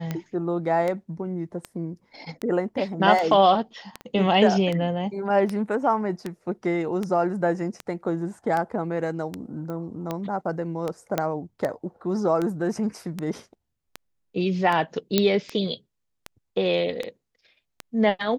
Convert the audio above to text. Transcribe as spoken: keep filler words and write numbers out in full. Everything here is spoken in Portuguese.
É. Esse lugar é bonito, assim, pela internet. Na foto, imagina, então, né? Imagina pessoalmente, porque os olhos da gente tem coisas que a câmera não, não, não dá para demonstrar o que, o que os olhos da gente vê. Exato. E assim, é, não